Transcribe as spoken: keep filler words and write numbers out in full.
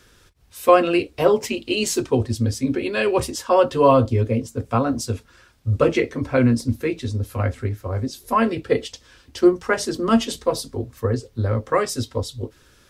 Finally, L T E support is missing, but you know what? It's hard to argue against the balance of budget components and features in the five three five. It's finely pitched to impress as much as possible for as low a price as possible.